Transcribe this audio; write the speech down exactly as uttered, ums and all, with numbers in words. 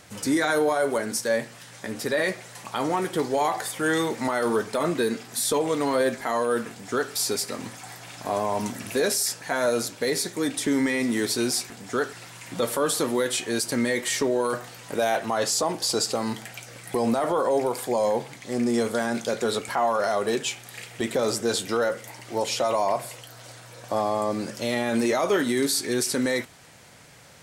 D I Y Wednesday, and today I wanted to walk through my redundant solenoid powered drip system. Um, this has basically two main uses. Drip, the first of which is to make sure that my sump system will never overflow in the event that there's a power outage, because this drip will shut off. Um, and the other use is to make